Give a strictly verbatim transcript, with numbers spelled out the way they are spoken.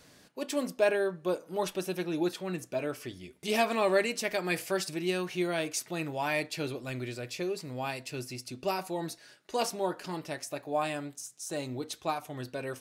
Which one's better, but more specifically, which one is better for you? If you haven't already, check out my first video. Here I explain why I chose what languages I chose and why I chose these two platforms, plus more context like why I'm saying which platform is better